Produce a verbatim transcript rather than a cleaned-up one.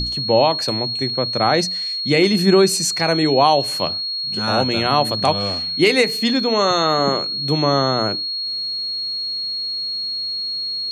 kickbox há muito tempo atrás. E aí ele virou esses cara meio alfa, ah, homem tá. alfa e tal. Oh. E ele é filho de uma... De uma